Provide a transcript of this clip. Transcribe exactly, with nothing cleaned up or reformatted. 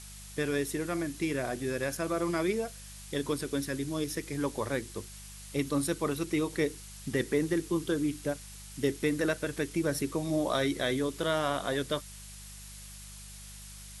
pero decir una mentira ayudaría a salvar una vida, el consecuencialismo dice que es lo correcto. Entonces por eso te digo que depende del punto de vista, depende de la perspectiva, así como hay, hay otra, hay otra